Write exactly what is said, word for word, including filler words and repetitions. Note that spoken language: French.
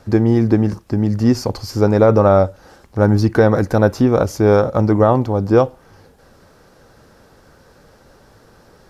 deux mille, deux mille, deux mille dix, entre ces années-là, dans la, dans la musique quand même alternative, assez underground, on va dire.